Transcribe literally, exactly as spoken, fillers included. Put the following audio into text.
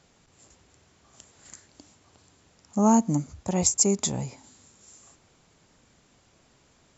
ладно прости джой